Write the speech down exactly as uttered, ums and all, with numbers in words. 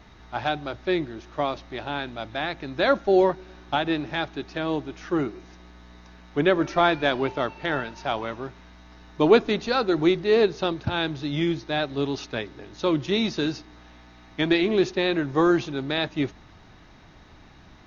I had my fingers crossed behind my back, and therefore I didn't have to tell the truth. We never tried that with our parents, however. But with each other, we did sometimes use that little statement. So Jesus, in the English Standard Version of Matthew